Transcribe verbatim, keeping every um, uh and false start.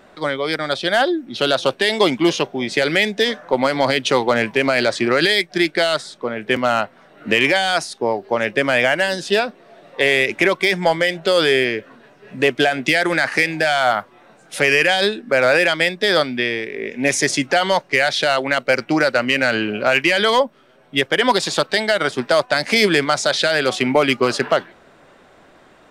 Con el gobierno nacional, y yo la sostengo, incluso judicialmente, como hemos hecho con el tema de las hidroeléctricas, con el tema del gas, con, con el tema de ganancias. Eh, creo que es momento de, de plantear una agenda federal verdaderamente, donde necesitamos que haya una apertura también al, al diálogo, y esperemos que se sostengan resultados tangibles más allá de lo simbólico de ese pacto.